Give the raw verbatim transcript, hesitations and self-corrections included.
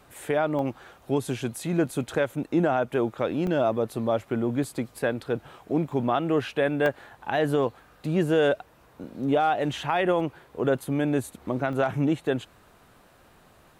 Entfernung russische Ziele zu treffen innerhalb der Ukraine, aber zum Beispiel Logistikzentren und Kommandostände. Also diese ja, Entscheidung oder zumindest, man kann sagen, nicht